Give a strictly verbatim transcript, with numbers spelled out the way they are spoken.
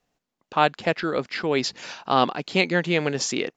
podcatcher of choice. Um, I can't guarantee I'm going to see it.